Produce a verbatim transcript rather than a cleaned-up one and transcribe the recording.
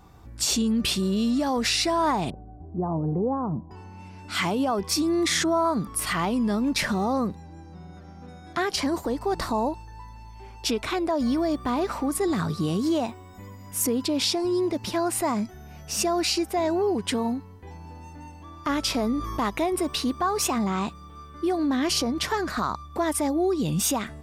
青皮要晒，要晾，还要经霜才能成。阿晨回过头，只看到一位白胡子老爷爷，随着声音的飘散，消失在雾中。阿晨把甘蔗皮剥下来，用麻绳串好，挂在屋檐下。